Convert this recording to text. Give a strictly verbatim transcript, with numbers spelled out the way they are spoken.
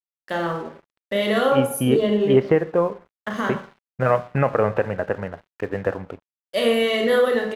cada uno. Pero y, si y, el... y es cierto... Ajá. ¿Sí? No, no, no, perdón, termina, termina, que te interrumpí. Eh, no, bueno,